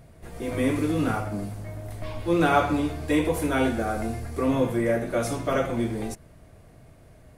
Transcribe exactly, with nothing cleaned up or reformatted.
e membro do NAPNE. O NAPNE tem por finalidade promover a educação para a convivência